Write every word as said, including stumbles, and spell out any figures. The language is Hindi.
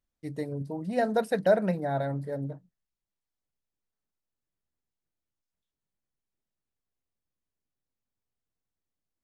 जीतेंगे, तो ये अंदर से डर नहीं आ रहा है उनके अंदर।